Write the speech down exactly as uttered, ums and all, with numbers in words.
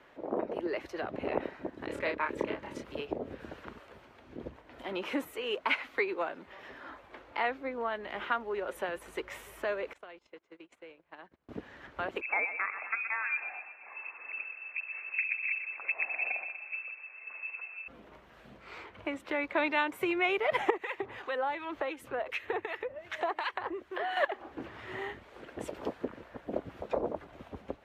be lifted up here. Let's go back to get a better view. And you can see everyone, everyone at Hamble Yacht Service is ex so excited to be seeing her. Well, I think Is Joe coming down to see Maiden? We're live on Facebook.